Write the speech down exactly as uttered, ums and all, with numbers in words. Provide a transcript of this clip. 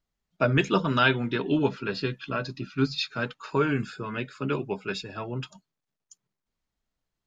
Bei mittlerer Neigung der Oberfläche gleitet die Flüssigkeit keulenförmig von der Oberfläche herunter.